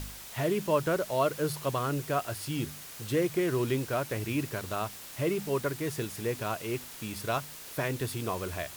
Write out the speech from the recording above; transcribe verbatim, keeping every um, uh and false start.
Harry Potter और अज़्क़बान का Asir जे के रोलिंग का तहरीर करदा हैरी पॉटर के सिलसिले का एक तीसरा फ़ैंटेसी नॉवल है।